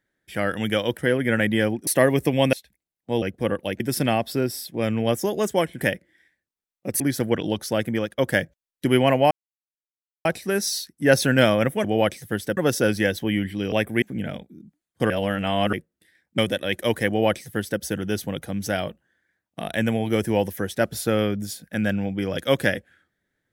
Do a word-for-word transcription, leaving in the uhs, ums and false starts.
chart and we go, okay, we get an idea. Start with the one that we'll like put our, like the synopsis when let's let's watch. Okay, let's at least of what it looks like and be like, okay, do we want to watch watch this? Yes or no? And if one, we'll watch the first step. If one of us says yes, we'll usually like read, you know, put a or an odd, or know that like, okay, we'll watch the first episode of this when it comes out, uh, and then we'll go through all the first episodes, and then we'll be like, okay,